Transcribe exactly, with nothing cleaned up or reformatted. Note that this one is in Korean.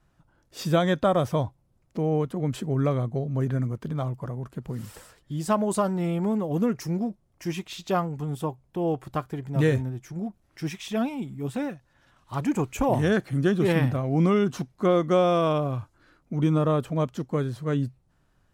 시장에 따라서 또 조금씩 올라가고 뭐 이러는 것들이 나올 거라고 그렇게 보입니다. 이삼오사님은 오늘 중국 주식시장 분석도 부탁드립니다. 예. 했는데 중국 주식시장이 요새 아주 좋죠. 예, 굉장히 좋습니다. 예. 오늘 주가가 우리나라 종합주가지수가